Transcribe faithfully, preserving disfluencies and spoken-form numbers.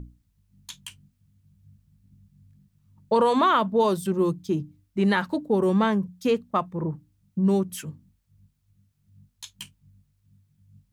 Oroma abụọ zuru oke dị n'akụkụ oroma nke kwapụrụ n'otu.